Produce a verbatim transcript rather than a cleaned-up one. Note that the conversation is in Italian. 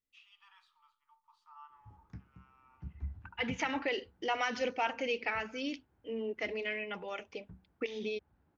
Diciamo che la maggior parte dei casi mh, terminano in aborti, quindi